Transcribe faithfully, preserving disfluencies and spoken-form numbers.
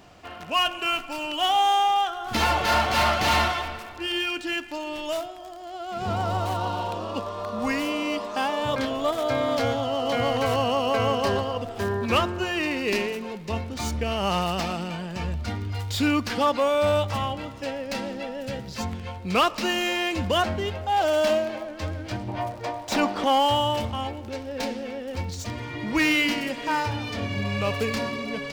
Wonderful love, beautiful love, we have love, nothing but the sky to cover our heads, nothing but the earth to call our beds. We have nothing